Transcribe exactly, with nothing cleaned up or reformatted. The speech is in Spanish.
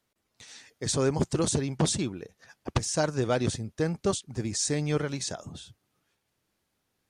Eso demostró ser imposible, a pesar de varios intentos de diseño realizados.